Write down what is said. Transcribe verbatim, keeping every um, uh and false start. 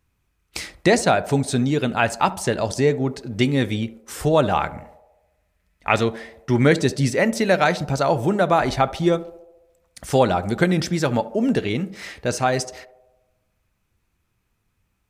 Deshalb funktionieren als Upsell auch sehr gut Dinge wie Vorlagen. Also du möchtest dieses Endziel erreichen, pass auf, wunderbar, ich habe hier Vorlagen. Wir können den Spieß auch mal umdrehen, das heißt,